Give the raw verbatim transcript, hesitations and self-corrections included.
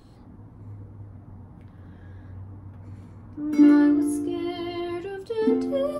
I was scared of the day.